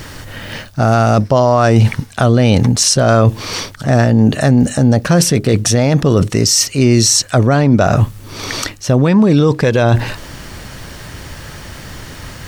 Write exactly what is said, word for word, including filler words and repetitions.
uh, by a lens. So, and and and the classic example of this is a rainbow. So when we look at a